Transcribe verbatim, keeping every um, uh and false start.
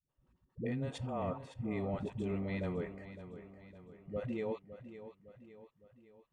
In his heart, he wanted to remain awake, but he also